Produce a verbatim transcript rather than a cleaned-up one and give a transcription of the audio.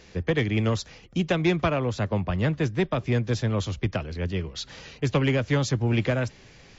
de peregrinos y también para los acompañantes de pacientes en los hospitales gallegos. Esta obligación se publicará